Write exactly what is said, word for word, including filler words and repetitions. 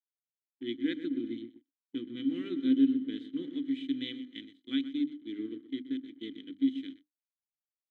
Regrettably, the Memorial Garden bears no official name and is likely to be relocated again in the future.